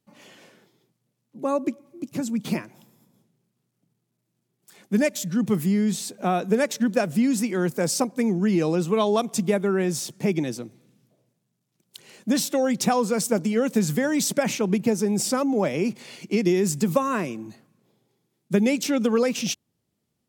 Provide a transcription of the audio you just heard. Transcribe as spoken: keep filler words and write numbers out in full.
Well, be- because we can. The next group of views, uh, the next group that views the earth as something real is what I'll lump together as paganism. This story tells us that the earth is very special because in some way it is divine. The nature of the relationship